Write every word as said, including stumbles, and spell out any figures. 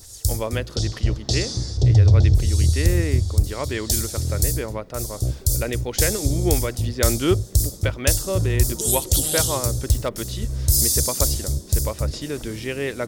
On va mettre des priorités et il y aura des priorités et qu'on dira ben, au lieu de le faire cette année, ben, on va attendre l'année prochaine ou on va diviser en deux pour permettre ben, de pouvoir tout faire petit à petit. Mais c'est pas facile. C'est pas facile de gérer la